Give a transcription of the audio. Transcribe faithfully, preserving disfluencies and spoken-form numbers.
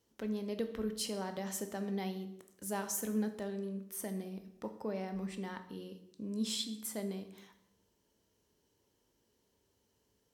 úplně nedoporučila. Dá se tam najít za srovnatelné ceny pokoje, možná i nižší ceny.